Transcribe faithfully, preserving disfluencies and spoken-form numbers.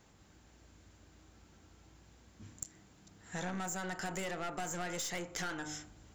рамазана кадырова обозвали шайтанов